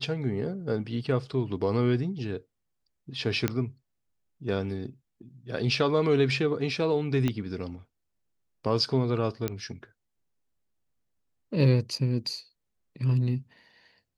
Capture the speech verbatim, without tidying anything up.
geçen gün ya. Yani bir iki hafta oldu. Bana öyle deyince şaşırdım. Yani ya inşallah ama öyle bir şey var. İnşallah onun dediği gibidir ama. Bazı konuda rahatlarım çünkü. Evet, evet. Yani